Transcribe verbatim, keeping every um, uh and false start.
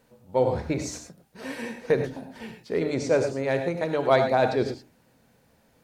boys. And Jamie says to me, I think I know why God just